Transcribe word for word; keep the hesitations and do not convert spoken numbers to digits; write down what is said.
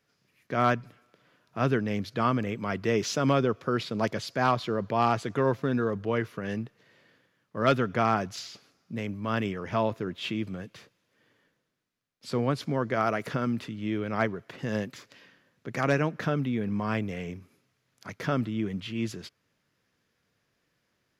God, other names dominate my day. Some other person, like a spouse or a boss, a girlfriend or a boyfriend, or other gods named money or health or achievement. So once more, God, I come to you and I repent. But God, I don't come to you in my name. I come to you in Jesus'